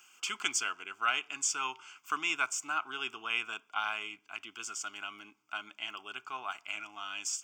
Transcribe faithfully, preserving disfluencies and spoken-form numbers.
too conservative, right? And so for me, that's not really the way that I, I do business. I mean, I'm an, I'm analytical. I analyze